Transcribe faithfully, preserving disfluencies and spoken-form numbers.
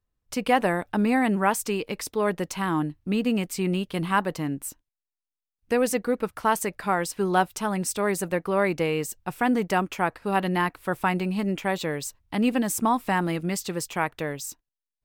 Together, Amir and Rusty explored the town, meeting its unique inhabitants. There was a group of classic cars who loved telling stories of their glory days, a friendly dump truck who had a knack for finding hidden treasures, and even a small family of mischievous tractors.